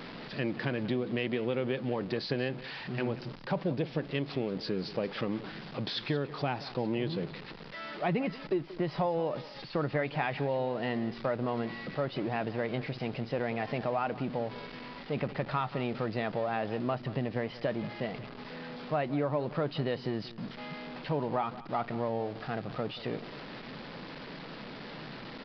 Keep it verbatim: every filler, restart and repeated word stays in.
and kind of do it maybe a little bit more dissonant, mm-hmm. and with a couple different influences, like from obscure classical music. I think it's, it's this whole sort of very casual and spur-of-the-moment approach that you have is very interesting, considering I think a lot of people think of Cacophony, for example, as it must have been a very studied thing. But your whole approach to this is total rock, rock and roll kind of approach to it.